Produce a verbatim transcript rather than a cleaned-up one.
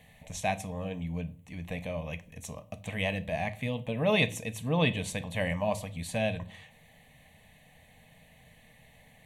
the stats alone, you would you would think, oh, like it's a three-headed backfield, but really it's it's really just Singletary and Moss, like you said. And